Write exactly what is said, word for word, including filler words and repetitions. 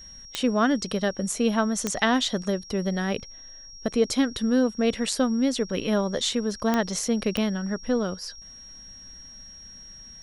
She wanted to get up and see how Missus Ashe had lived through the night, but the attempt to move made her so miserably ill that she was glad to sink again on her pillows.